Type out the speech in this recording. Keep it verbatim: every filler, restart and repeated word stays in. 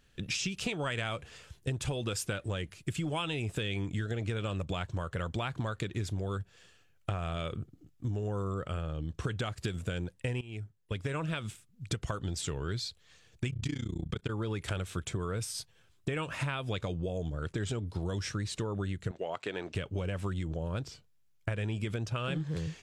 She came right out and told us that, like, if you want anything, you're going to get it on the black market. Our black market is more uh, more um, productive than any, like, they don't have department stores. They do, but they're really kind of for tourists. They don't have, like, a Walmart. There's no grocery store where you can walk in and get whatever you want at any given time. Mm-hmm.